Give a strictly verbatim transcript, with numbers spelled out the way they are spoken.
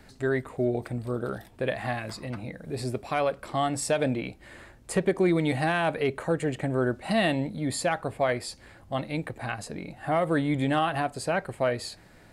Very cool converter that it has in here. This is the Pilot Con seventy. Typically, when you have a cartridge converter pen, you sacrifice on ink capacity. However, you do not have to sacrifice